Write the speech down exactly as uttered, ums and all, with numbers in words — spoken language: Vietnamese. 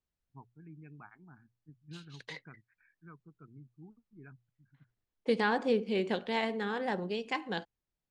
học nó đi nhân bản mà, nó đâu có cần nó đâu có cần nghiên cứu gì đâu. Thì đó thì thì thật ra nó là một cái cách mà